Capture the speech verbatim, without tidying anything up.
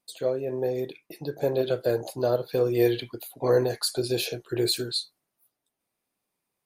Australian-made, independent event not affiliated with foreign exposition producers.